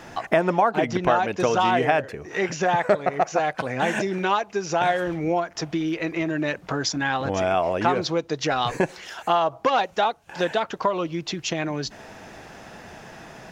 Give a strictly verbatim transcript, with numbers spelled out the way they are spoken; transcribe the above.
And the marketing department told desire, you you had to. Exactly, exactly. I do not desire and want to be an internet personality. Well, it comes you... with the job. uh, but doc, the Doctor Carlo YouTube channel is